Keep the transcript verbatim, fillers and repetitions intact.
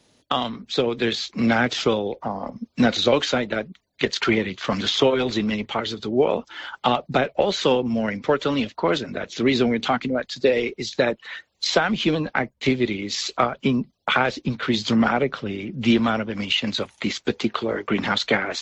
Um, so there's natural um, nitrous oxide that gets created from the soils in many parts of the world. Uh, but also, more importantly, of course, and that's the reason we're talking about today, is that some human activities uh, in, has increased dramatically the amount of emissions of this particular greenhouse gas.